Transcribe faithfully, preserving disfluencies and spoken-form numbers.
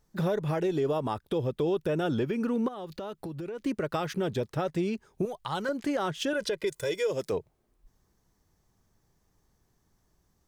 ઘર ભાડે લેવા માંગતો હતો તેના લિવિંગ રૂમમાં આવતા કુદરતી પ્રકાશના જથ્થાથી હું આનંદથી આશ્ચર્યચકિત થઈ ગયો હતો.